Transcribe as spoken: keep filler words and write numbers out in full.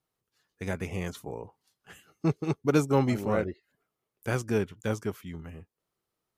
they got their hands full. But it's gonna be I'm fun. Ready. That's good. That's good for you, man.